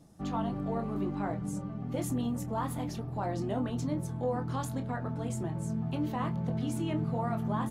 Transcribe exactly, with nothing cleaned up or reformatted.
electronic or moving parts. This means GlassX requires no maintenance or costly part replacements. In fact, the P C M core of Glass